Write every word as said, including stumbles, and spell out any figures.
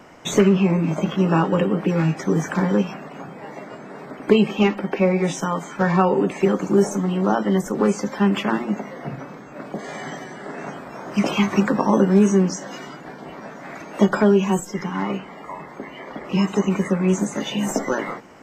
You're sitting here and you're thinking about what it would be like to lose Carly. But you can't prepare yourself for how it would feel to lose someone you love, and it's a waste of time trying. You can't think of all the reasons that Carly has to die. You have to think of the reasons that she has to live.